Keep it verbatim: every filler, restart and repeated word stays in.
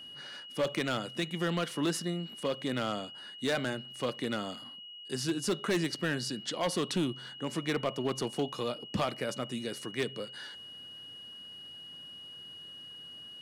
Fucking, uh, thank you very much for listening. Fucking, uh, yeah, man. Fucking, uh, it's, it's a crazy experience. And also, too, don't forget about the What's So Full podcast. Not that you guys forget, but